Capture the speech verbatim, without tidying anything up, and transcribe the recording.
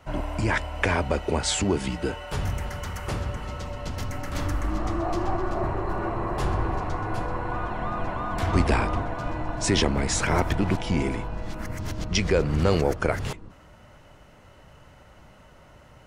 e acaba com a sua vida. Cuidado, seja mais rápido do que ele. Diga não ao crack.